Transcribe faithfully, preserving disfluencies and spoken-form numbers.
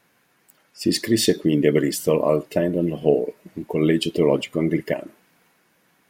Si iscrisse quindi a Bristol al Tyndall Hall, un collegio teologico anglicano.